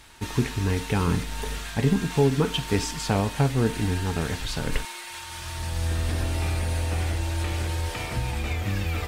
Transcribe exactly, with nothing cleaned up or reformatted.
a quickly made guide. I didn't record much of this, so I'll cover it in another episode.